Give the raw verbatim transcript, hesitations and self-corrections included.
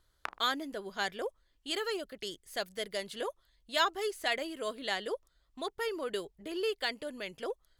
ఆనంద్ వుహార్లో ఇరవై ఒకటి సఫ్దర్జంగ్లో యాభై సడై రోహిల్లాలో ముప్పై మూడు ఢిల్లీ కంటోన్మెంట్లో